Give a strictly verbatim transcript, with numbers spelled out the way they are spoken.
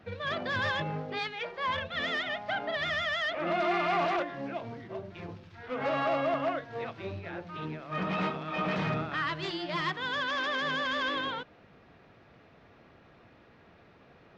Aviador.